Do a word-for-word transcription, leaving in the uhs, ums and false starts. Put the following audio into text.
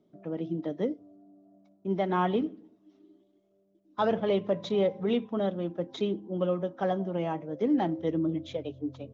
வருகின்றது. இந்த நாளில் அவர்களை பற்றிய விழிப்புணர்வை பற்றி உங்களோடு கலந்துரையாடுவதில் நான் பெருமகிழ்ச்சி அடைகின்றேன்.